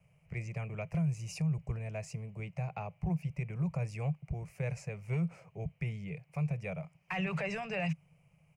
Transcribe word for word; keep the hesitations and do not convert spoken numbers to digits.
Président de la transition, le colonel Assimi Goïta a profité de l'occasion pour faire ses vœux au pays. Fanta Diarra. À l'occasion de la